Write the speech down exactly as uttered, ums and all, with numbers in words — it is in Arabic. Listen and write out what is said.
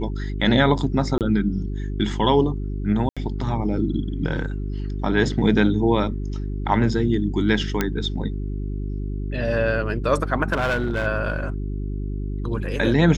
يعني ايه علاقة مثلا ال- الفراولة ان هو يحطها على ال... على اسمه ايه ده اللي هو عامل زي الجلاش شوية، ده اسمه ايه؟ آه، انت قصدك عامه على ال ولا ايه اللي ده؟ هي مش